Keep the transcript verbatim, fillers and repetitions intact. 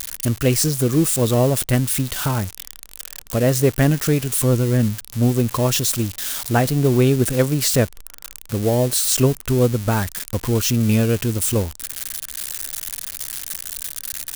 In places the roof was all of ten feet high. But as they penetrated further in, moving cautiously, lighting the way with every step, the walls sloped toward the back, approaching nearer to the floor.